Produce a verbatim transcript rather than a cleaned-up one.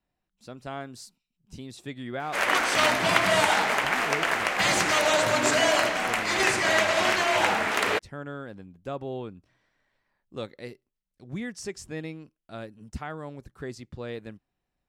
Sometimes teams figure you out. Turner and then the double. And look, a weird sixth inning. Uh, Tyrone with the crazy play. Then